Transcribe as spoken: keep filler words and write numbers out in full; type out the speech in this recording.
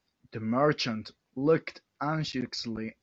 The merchant looked anxiously